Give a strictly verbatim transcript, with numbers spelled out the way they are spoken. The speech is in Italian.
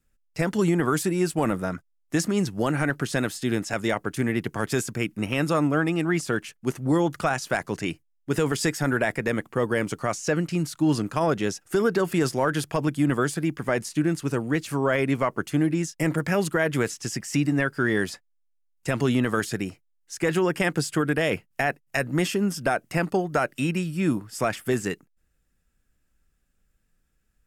Temple University is one of them. This means one hundred percent of students have the opportunity to participate in hands-on learning and research with world-class faculty. With over six hundred academic programs across seventeen schools and colleges, Philadelphia's largest public university provides students with a rich variety of opportunities and propels graduates to succeed in their careers. Temple University. Schedule a campus tour today at admissions dot temple dot e d u slash visit.